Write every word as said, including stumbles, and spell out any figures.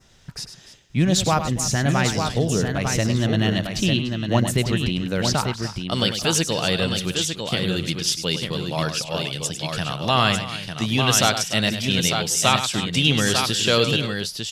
Uniswap incentivizes holders by sending them an N F T once they've redeemed their socks. Unlike physical items, which can't really be displayed to a large audience like you can online, the Unisocks N F T enables socks redeemers to show that